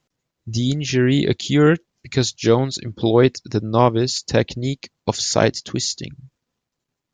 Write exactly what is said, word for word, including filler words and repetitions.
The injury occurred because Jones employed the novice technique of side twisting.